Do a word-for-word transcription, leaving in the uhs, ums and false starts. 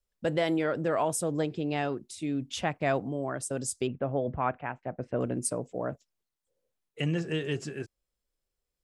but then you're, they're also linking out to check out more, so to speak, the whole podcast episode and so forth. And this, it's, it's